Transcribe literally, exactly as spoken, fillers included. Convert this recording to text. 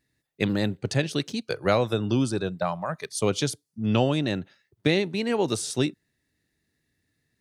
and, and potentially keep it rather than lose it in down markets. So it's just knowing and being, being able to sleep